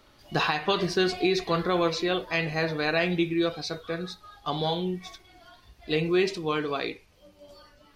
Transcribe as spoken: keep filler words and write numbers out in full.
The hypothesis is controversial and has varying degrees of acceptance amongst linguists worldwide.